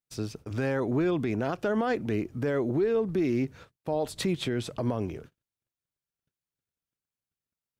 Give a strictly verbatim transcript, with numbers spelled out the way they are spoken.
there will be, not there might be, there will be false teachers among you.